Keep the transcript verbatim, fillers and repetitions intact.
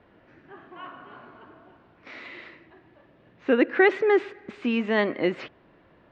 So the Christmas season is